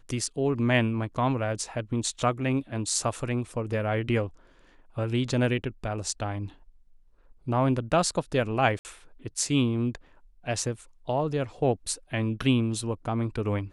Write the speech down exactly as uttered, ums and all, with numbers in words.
These old men, my comrades, had been struggling and suffering for their ideal, a regenerated Palestine. Now in the dusk of their life, it seemed as if all their hopes and dreams were coming to ruin.